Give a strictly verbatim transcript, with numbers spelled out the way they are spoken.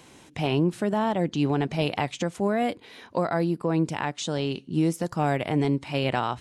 paying for that, or do you want to pay extra for it? Or are you going to actually use the card and then pay it off